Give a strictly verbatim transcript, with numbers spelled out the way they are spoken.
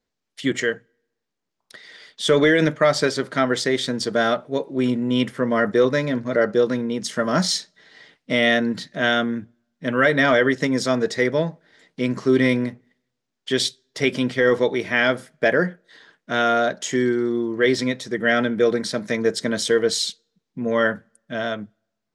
future. So we're in the process of conversations about what we need from our building and what our building needs from us. And, um, and right now, everything is on the table, including just taking care of what we have better, uh, to raising it to the ground and building something that's going to serve us more um,